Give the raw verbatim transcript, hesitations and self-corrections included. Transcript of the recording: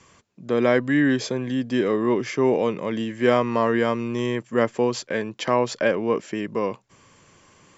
the library recently did a roadshow on Olivia Mariamne Raffles and Charles Edward Faber